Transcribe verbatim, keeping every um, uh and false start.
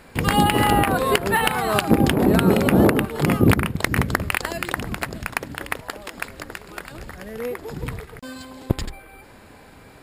Oh, super. Allez, allez.